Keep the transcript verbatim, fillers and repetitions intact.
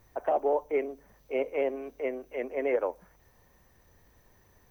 a cabo en, en, en, en enero.